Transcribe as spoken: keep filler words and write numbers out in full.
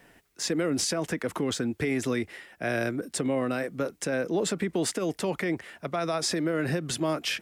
St Mirren Celtic, of course, in Paisley um, tomorrow night. But uh, lots of people still talking about that St Mirren Hibs match